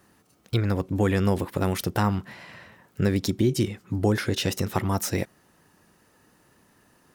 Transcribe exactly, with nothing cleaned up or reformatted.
Именно вот более новых, потому что там на Википедии большая часть информации